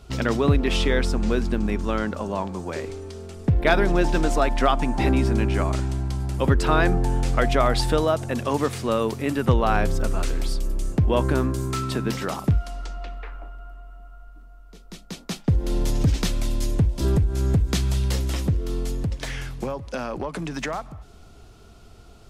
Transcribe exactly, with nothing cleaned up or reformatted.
and are willing to share some wisdom they've learned along the way. Gathering wisdom is like dropping pennies in a jar. Over time, our jars fill up and overflow into the lives of others. Welcome to The Drop. Well, uh, welcome to The Drop.